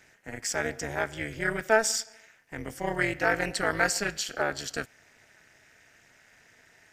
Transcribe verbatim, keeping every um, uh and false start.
And excited to have you here with us. And before we dive into our message, uh, just a